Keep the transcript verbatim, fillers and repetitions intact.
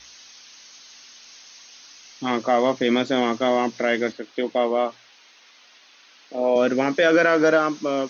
हाँ, कावा फेमस है वहाँ का, वहाँ आप ट्राई कर सकते हो कावा। और वहाँ पे अगर अगर आप